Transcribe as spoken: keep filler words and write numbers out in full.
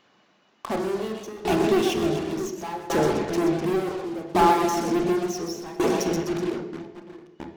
Community engagement is vital to build the balance within society.